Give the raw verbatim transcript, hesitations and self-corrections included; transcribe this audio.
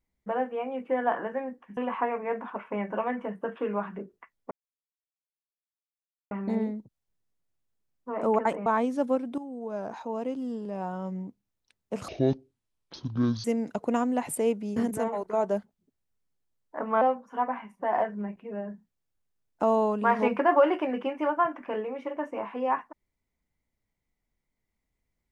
بلد يعني وكده، لا لازم تسافري حاجة بجد حرفيا طالما انت هتسافري لوحدك. فاهماني؟ امم. وعاي- وهكذا يعني. وعايزة برضو حوار ال آم، الخط جاز. لازم أكون عاملة حسابي هنسى بالظبط. الموضوع ده. اما أنا بصراحة بحسها أزمة كده. اه ما اللي هو عشان كده بقولك انك انت مثلا تكلمي شركة سياحية احسن.